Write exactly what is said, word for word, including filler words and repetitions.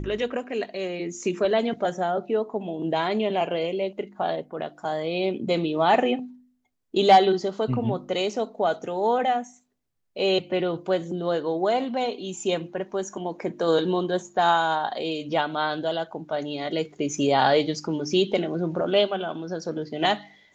yo creo que eh, sí fue el año pasado que hubo como un daño en la red eléctrica de por acá de, de mi barrio y la luz se fue uh-huh. como tres o cuatro horas, eh, pero pues luego vuelve y siempre pues como que todo el mundo está eh, llamando a la compañía de electricidad, ellos como sí, tenemos un problema, lo vamos a solucionar,